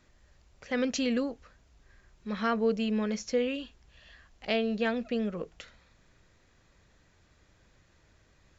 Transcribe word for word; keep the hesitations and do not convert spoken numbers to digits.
Clementi Loop, Mahabodhi Monastery and Yung Ping Road.